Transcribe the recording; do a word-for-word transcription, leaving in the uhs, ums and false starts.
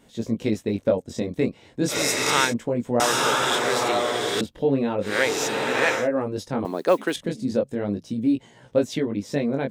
just in case they felt the same thing. This was the time, twenty-four hours ago, Chris Christie was pulling out of the race. Right around this time, I'm like, oh, Chris Christie's up there on the T V. Let's hear what he's saying. Then I